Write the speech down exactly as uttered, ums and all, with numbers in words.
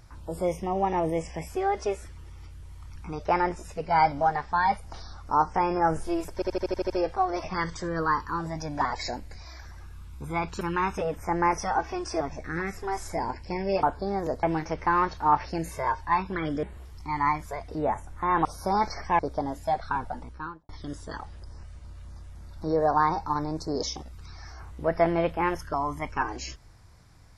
Vocês não van a usar facilities. They can identify bona fides of any of these people. They have to rely on the deduction. That matter, it's a matter of intuition. I ask myself, can we opinion the determined account of himself? I made it, and I say yes. I am accept Harvey can accept Harvey's account of himself. You rely on intuition. What Americans call the conch.